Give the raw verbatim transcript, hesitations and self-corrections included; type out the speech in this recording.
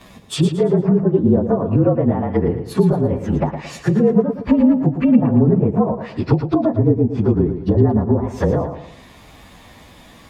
지 세븐 참석에 이어서 유럽의 나라들을 수방을 했습니다. 그 중에서도 스페인이 국빈 방문을 해서 이 독도가 그려진 지도를 열람하고 왔어요.